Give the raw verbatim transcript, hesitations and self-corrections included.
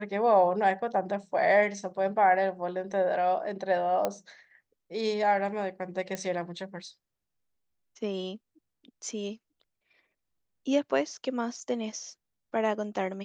porque wow, no es con tanto esfuerzo, pueden pagar el vuelo entre, dro- entre dos. Y ahora me doy cuenta que sí era mucho esfuerzo. Sí, sí. ¿Y después qué más tenés para contarme?